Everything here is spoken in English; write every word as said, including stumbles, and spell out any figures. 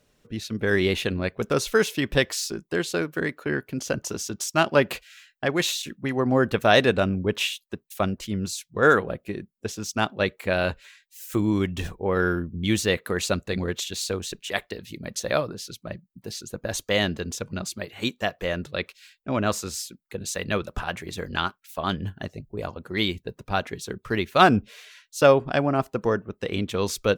be some variation. Like with those first few picks, there's a very clear consensus. It's not like, I wish we were more divided on which the fun teams were. Like it, this is not like uh, food or music or something where it's just so subjective. You might say, oh, this is my, this is the best band. And someone else might hate that band. Like no one else is going to say, no, the Padres are not fun. I think we all agree that the Padres are pretty fun. So I went off the board with the Angels, but